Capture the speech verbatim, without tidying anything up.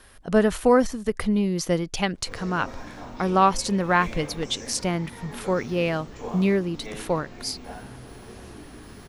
About a fourth of the canoes that attempt to come up are lost in the rapids which extend from Fort Yale nearly to the forks.